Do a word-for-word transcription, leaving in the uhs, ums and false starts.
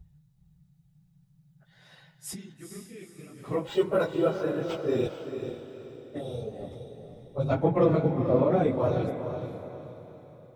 Sí, yo creo que, que la mejor opción para ti va a ser este, eh, pues la compra de una computadora igual.